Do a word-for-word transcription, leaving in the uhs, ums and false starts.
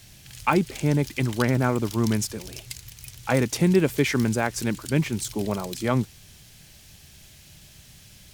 I panicked and ran out of the room instantly. I had attended a fisherman's accident prevention school when I was young.